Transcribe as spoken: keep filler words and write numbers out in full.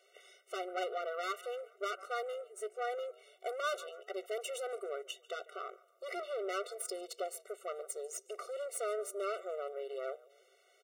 Find whitewater rafting, rock climbing, ziplining, and lodging at adventures on the gorge dot com. You can hear Mountain Stage guest performances, including songs not heard on radio,